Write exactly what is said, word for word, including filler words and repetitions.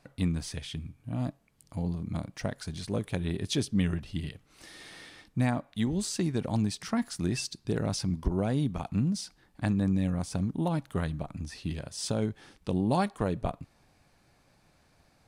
in the session, right? All of my tracks are just located here. It's just mirrored here. Now, you will see that on this tracks list, there are some gray buttons, and then there are some light gray buttons here. So the light gray button